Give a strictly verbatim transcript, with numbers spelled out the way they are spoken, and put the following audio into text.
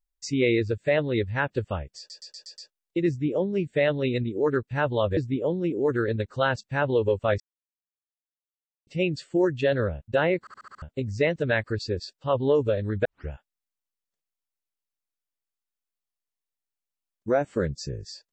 is a family of haptophytes. It is the only family in the order Pavlovaceae, is the only order in the class Pavlovophyceae. Contains four genera, Diacryma, Xanthomacrosis, Pavlova and Rebecca. References